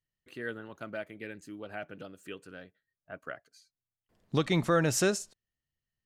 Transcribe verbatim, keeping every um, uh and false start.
here, and then we'll come back and get into what happened on the field today at practice. Looking for an assist?